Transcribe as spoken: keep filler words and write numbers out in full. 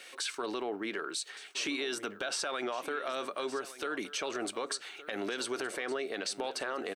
for little readers. She is the best-selling author of over thirty children's books and lives with her family in a small town in